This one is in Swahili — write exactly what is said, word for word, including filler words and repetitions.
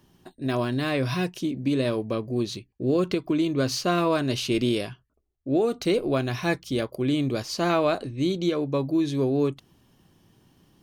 na wanayo haki bila ya ubaguzi. Wote kulindwa sawa na sheria. Wote wana haki ya kulindwa sawa dhidi ya ubaguzi wowote.